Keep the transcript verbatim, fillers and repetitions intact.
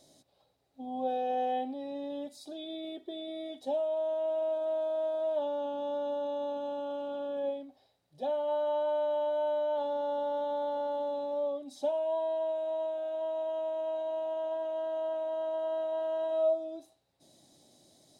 When it's sleepy time, down south.